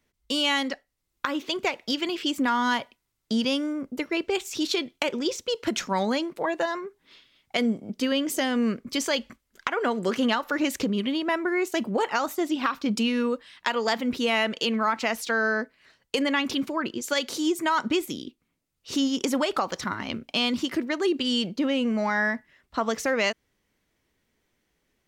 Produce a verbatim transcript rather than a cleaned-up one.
And I think that even if he's not eating the rapists, he should at least be patrolling for them and doing some just like, I don't know, looking out for his community members. Like, what else does he have to do at eleven p.m. in Rochester in the nineteen forties? Like, he's not busy. He is awake all the time, and he could really be doing more public service.